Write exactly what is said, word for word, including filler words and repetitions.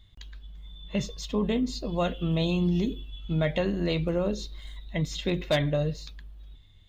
His students were mainly metal labourers and street vendors.